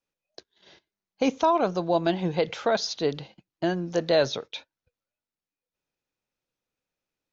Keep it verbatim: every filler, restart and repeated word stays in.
He thought of the woman who had trusted in the desert.